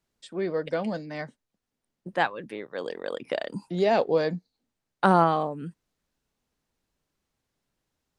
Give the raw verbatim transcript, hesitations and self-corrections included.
we were going there. That would be really, really good. Yeah, it would. Um,